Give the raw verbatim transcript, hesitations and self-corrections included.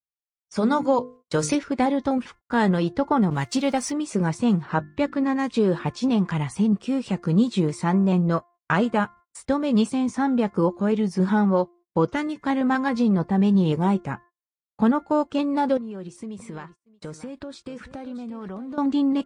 その後、ジョセフ・ダルトン・フッカーのいとこのマチルダ・スミスがせんはっぴゃくななじゅうはちねんからせんきゅうひゃくにじゅうさんねんの間、勤めにせんさんびゃくを超える図版をボタニカルマガジンのために描いた。この貢献などによりスミスは女性として二人目のロンドン銀ネッ